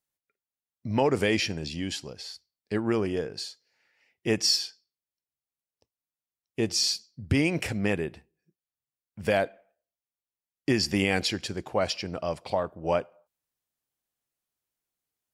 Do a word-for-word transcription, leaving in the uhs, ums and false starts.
motivation is useless. It really is. It's, it's being committed that is the answer to the question of, Clark, what